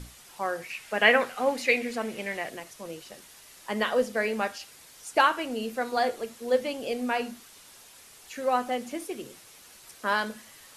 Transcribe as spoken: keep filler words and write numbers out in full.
harsh, but I don't, oh, strangers on the internet, an explanation. And that was very much stopping me from like, like living in my true authenticity. Um,